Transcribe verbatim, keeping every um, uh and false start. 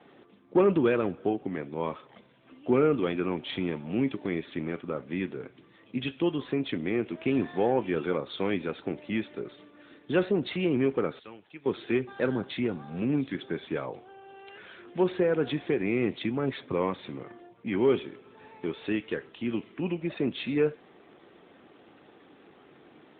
Quando era um pouco menor, quando ainda não tinha muito conhecimento da vida e de todo o sentimento que envolve as relações e as conquistas, já sentia em meu coração que você era uma tia muito especial. Você era diferente e mais próxima. E hoje, eu sei que aquilo tudo que sentia